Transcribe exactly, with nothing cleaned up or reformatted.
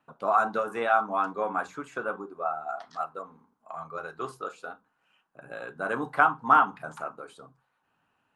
تا اندازه هم آهنگا مشهور شده بود و مردم آهنگا را دوست داشتن. در اون کمپ من هم کنسرت داشتم